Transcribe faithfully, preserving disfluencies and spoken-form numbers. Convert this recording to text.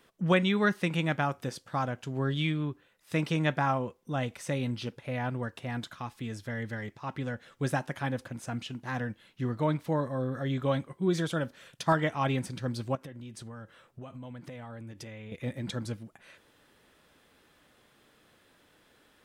When you were thinking about this product, were you thinking about, like, say in Japan where canned coffee is very, very popular? Was that the kind of consumption pattern you were going for? Or are you going, who is your sort of target audience in terms of what their needs were, what moment they are in the day, in, in terms of...